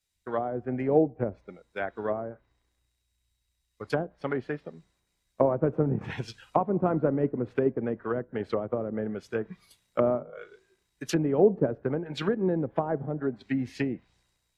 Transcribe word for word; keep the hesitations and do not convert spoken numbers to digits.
Zechariah is in the Old Testament. Zechariah. What's that? Somebody say something? Oh, I thought somebody says, oftentimes I make a mistake and they correct me, so I thought I made a mistake. Uh, it's in the Old Testament, and it's written in the five hundreds B C.